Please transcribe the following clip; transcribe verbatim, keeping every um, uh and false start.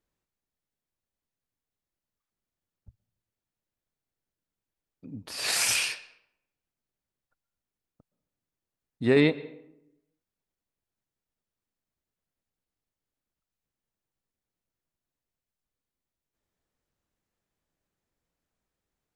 E aí?